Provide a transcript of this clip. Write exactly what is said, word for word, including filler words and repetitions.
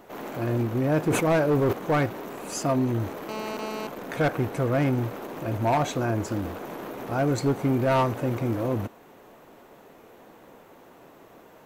and we had to fly over quite some crappy terrain and marshlands, and I was looking down thinking, oh